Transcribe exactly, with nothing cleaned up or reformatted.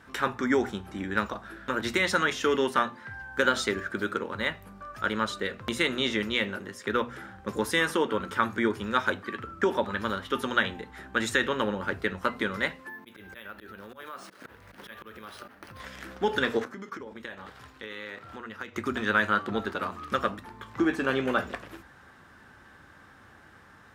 キャンプ用品っていうなんか、なんか自転車の一生堂さんが出している福袋がね、ありまして、にせんにじゅうにねんなんですけど、ごせんえん相当のキャンプ用品が入ってると。評価もね、まだ一つもないんで、まあ、実際どんなものが入ってるのかっていうのをね、見てみたいなというふうに思います。こちらに届きました。もっとね、こう福袋みたいな、えー、ものに入ってくるんじゃないかなと思ってたら、なんか特別何もないね。